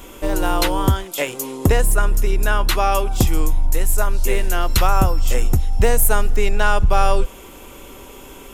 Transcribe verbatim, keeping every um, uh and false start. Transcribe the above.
Girl, I want you. Hey, there's something about you. There's something yeah. about you. Hey, there's something about you.